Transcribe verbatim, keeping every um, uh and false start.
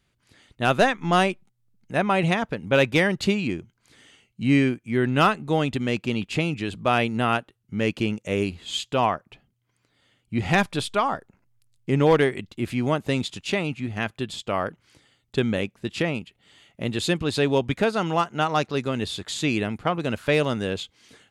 Now, that might that might happen, but I guarantee you, you you're not going to make any changes by not making a start. You have to start. In order, if you want things to change, you have to start to make the change. And to simply say, well, because I'm not likely going to succeed, I'm probably going to fail in this,